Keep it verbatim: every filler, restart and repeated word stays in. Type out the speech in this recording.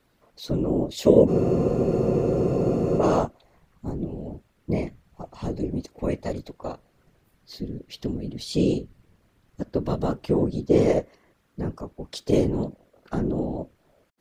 その勝負はあのねハードル超えたりとかする人もいるし、あと馬場競技でなんかこう規定のあの